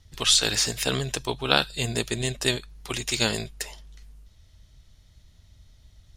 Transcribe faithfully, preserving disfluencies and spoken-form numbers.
por ser esencialmente popular e independiente políticamente.